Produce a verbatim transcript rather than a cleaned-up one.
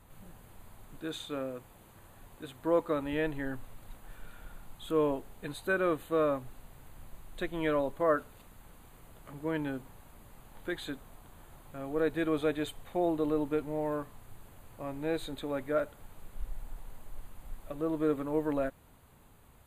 this uh, this broke on the end here. So instead of uh, taking it all apart, I'm going to fix it. Uh, what I did was I just pulled a little bit more on this until I got a little bit of an overlap.